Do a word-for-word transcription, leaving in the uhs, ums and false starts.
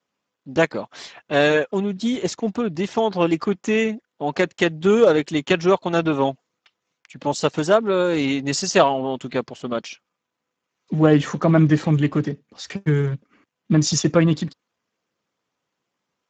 D'accord. Euh, on nous dit, est-ce qu'on peut défendre les côtés en quatre quatre deux avec les quatre joueurs qu'on a devant? Tu penses ça faisable et nécessaire en, en tout cas pour ce match? Ouais, il faut quand même défendre les côtés. Parce que même si c'est pas une équipe